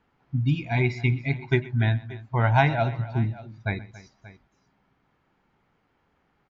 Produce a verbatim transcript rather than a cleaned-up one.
De-icing equipment for high-altitude flights.